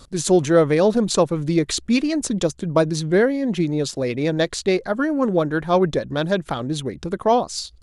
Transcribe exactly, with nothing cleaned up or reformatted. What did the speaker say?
The soldier availed himself of the expedient suggested by this very ingenious lady, and next day everyone wondered how a dead man had found his way to the cross.